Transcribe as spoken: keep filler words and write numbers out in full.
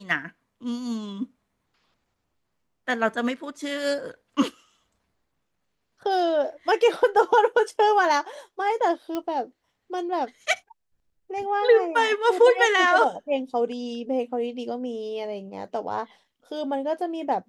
นะอืมแต่เราจะไม่พูดชื่อคือเมื่อกี้คุณโดนพูดชื่อมาแล้วไม่แต่คือแบบมันแบบเรียกว่าไงลืมไปอ่ะว่าพูดคือไม่ไปแล้วคือจะบอกว่าเพลงเขาดีเพลงเขาดีดีก็มีอะไรอย่างเงี้ยแต่ว่าคือมันก็จะมีแบบ